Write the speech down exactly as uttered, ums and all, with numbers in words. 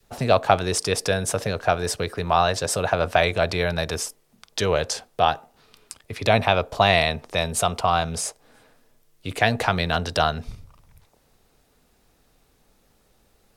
I think I'll cover this distance. I think I'll cover this weekly mileage. They sort of have a vague idea and they just do it. But if you don't have a plan, then sometimes you can come in underdone.